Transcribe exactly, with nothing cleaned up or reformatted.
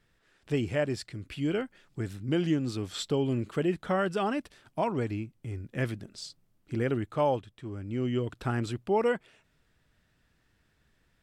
They had his computer with millions of stolen credit cards on it already in evidence. He later recalled to a New York Times reporter,